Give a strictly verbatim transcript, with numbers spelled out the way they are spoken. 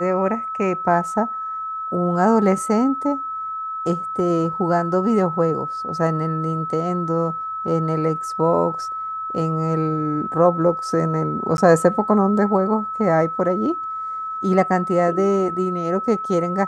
de horas que pasa un adolescente este, jugando videojuegos, o sea, en el Nintendo, en el Xbox, en el Roblox, en el, o sea, ese poconón de juegos que hay por allí y la cantidad de dinero que quieren